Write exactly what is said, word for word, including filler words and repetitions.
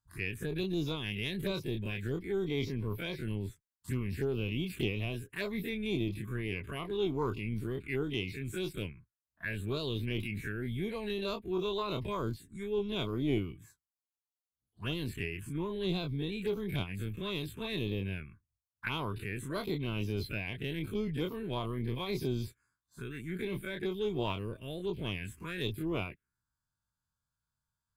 Kits have been designed and tested by drip irrigation professionals to ensure that each kit has everything needed to create a properly working drip irrigation system, as well as making sure you don't end up with a lot of parts you will never use. Landscapes normally have many different kinds of plants planted in them. Our kits recognize this fact and include different watering devices so that you can effectively water all the plants planted throughout.